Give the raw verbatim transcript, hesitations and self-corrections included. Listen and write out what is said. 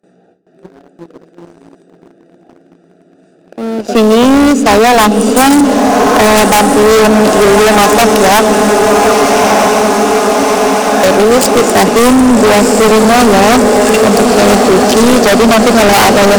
Di sini saya langsung eh, bantuin Yuli masak ya. Terus pisahin buah tirinya ya untuk saya cuci. Jadi nanti kalau ada yang